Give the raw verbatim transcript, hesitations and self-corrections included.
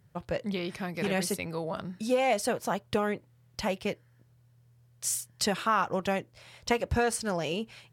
drop it. Yeah, you can't get you know, every so, single one. Yeah, so it's like don't take it to heart or don't take it personally